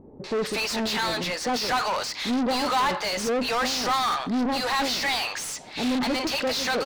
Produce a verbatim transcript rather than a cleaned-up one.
face with challenges and struggles. You got this. You're strong. You have strengths. And then take the struggle